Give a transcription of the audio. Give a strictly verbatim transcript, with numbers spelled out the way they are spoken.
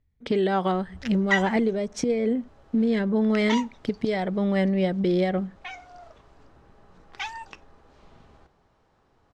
Kiloko i mwaka alip acel mia abongwen ki pyera abongwen wiye abiro.